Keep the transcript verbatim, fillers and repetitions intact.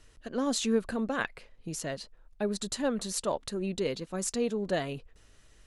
"At last you have come back," he said. "I was determined to stop till you did, if I stayed all day."